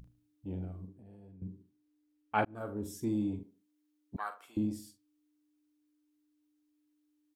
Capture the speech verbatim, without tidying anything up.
you know, and I never see my peace